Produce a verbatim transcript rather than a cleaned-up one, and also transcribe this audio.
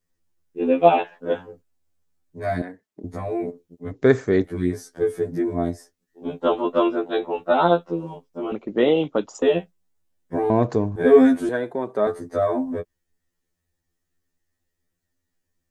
de levar, né? É, então, é perfeito isso, perfeito demais. Então voltamos a entrar em contato semana que vem, pode ser? Pronto, eu entro já em contato e tal.